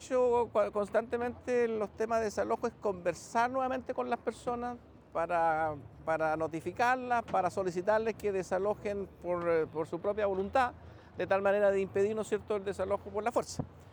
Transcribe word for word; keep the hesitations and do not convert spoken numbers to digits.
Yo constantemente los temas de desalojo es conversar nuevamente con las personas para, para notificarlas, para solicitarles que desalojen por, por su propia voluntad, de tal manera de impedir, ¿no es cierto?, el desalojo por la fuerza.